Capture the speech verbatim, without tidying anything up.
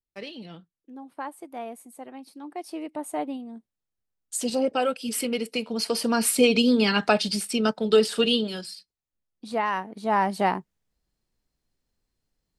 Passarinho? Não faço ideia, sinceramente, nunca tive passarinho. Você já reparou que em cima eles têm como se fosse uma cerinha na parte de cima com dois furinhos? Já, já, já.